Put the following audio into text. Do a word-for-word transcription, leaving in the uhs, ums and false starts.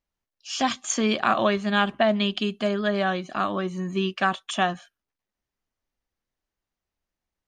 Llety a oedd yn arbennig i deuluoedd a oedd yn ddigartref.